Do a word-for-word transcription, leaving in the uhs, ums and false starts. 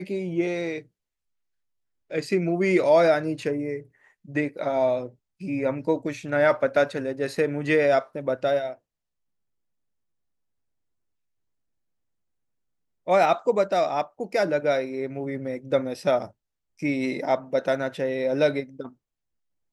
कि ये ऐसी मूवी और आनी चाहिए देख आ, कि हमको कुछ नया पता चले, जैसे मुझे आपने बताया। और आपको बताओ, आपको क्या लगा ये मूवी में एकदम ऐसा कि आप बताना चाहिए अलग एकदम।